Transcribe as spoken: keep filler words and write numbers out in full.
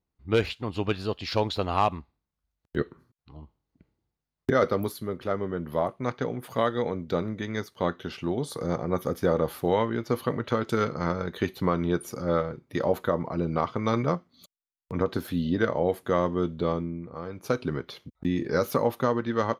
möchten und somit ist auch die Chance dann haben. Ja. Ja. Ja, da mussten wir einen kleinen Moment warten nach der Umfrage und dann ging es praktisch los. Äh, anders als Jahr davor, wie uns der Frank mitteilte, äh, kriegte man jetzt äh, die Aufgaben alle nacheinander und hatte für jede Aufgabe dann ein Zeitlimit. Die erste Aufgabe, die wir hatten,